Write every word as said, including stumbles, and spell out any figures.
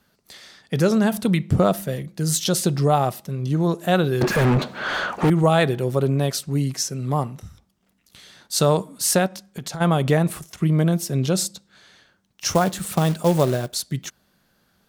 It doesn't have to be perfect. This is just a draft, and you will edit it and rewrite it over the next weeks and months. So set a timer again for three minutes and just try to find overlaps between